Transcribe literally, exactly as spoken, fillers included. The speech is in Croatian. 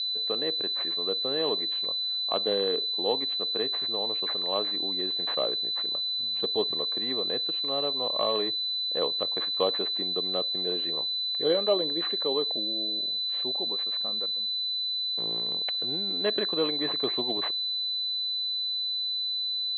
da je to neprecizno, da je to nelogično, a da je logično, precizno ono što se nalazi u jezičnim savjetnicima. Mm. Što je potpuno krivo, netočno naravno, ali evo, takva je situacija s tim dominantnim režimom. Je li onda lingvistika uvijek u sukobu sa standardom? Mm, ne preko da je lingvistika u sukobu sa